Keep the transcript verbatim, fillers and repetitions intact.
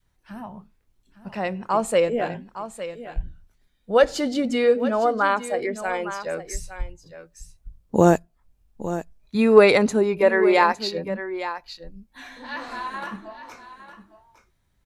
How? Okay, I'll say it yeah. then. I'll say it yeah. then. What should you do if no one laughs at your science jokes? What? What? You wait until you get you a reaction. Until you get a reaction.